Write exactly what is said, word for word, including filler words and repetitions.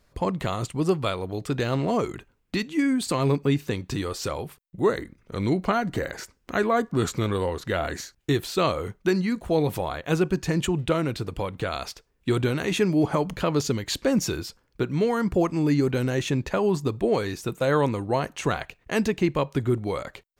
podcast was available to download. Did you silently think to yourself, great, a new podcast. I like listening to those guys. If so, then you qualify as a potential donor to the podcast. Your donation will help cover some expenses, but more importantly, your donation tells the boys that they are on the right track and to keep up the good work.